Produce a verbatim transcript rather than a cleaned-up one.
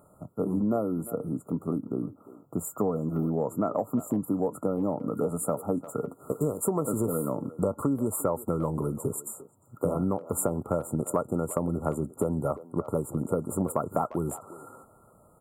but he knows that he's completely destroying who he was. And that often seems to be what's going on, that there's a self-hatred. Yeah, it's almost as if going on. Their previous self no longer exists. They are not the same person. It's like, you know, someone who has a gender replacement surgery. It's almost like that was